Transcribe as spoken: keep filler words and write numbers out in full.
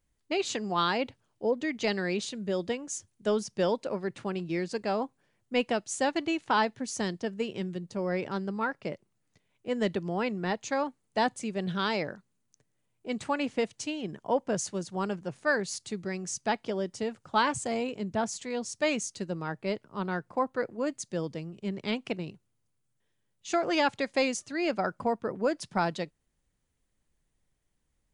Nationwide, older generation buildings, those built over twenty years ago, make up seventy-five percent of the inventory on the market. In the Des Moines metro, that's even higher. In twenty fifteen, Opus was one of the first to bring speculative Class A industrial space to the market on our Corporate Woods building in Ankeny. Shortly after Phase three of our Corporate Woods project,